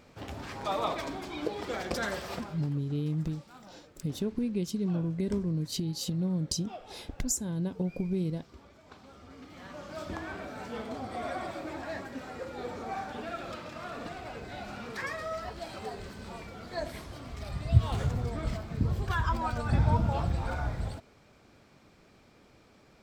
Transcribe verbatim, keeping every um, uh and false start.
mu mirembe. Ekyokuyiga ekiri mu lugero luno kye kino nti tusaana okubeera